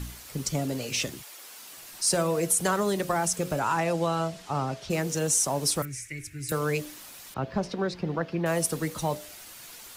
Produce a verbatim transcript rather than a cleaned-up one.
contamination. So it's not only Nebraska, but Iowa, uh, Kansas, all the surrounding states, Missouri. Uh, customers can recognize the recalled